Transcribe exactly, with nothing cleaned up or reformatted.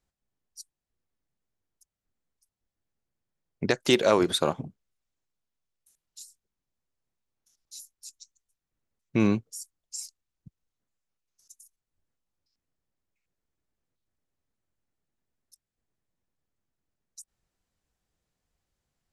ده كتير قوي بصراحة. امم.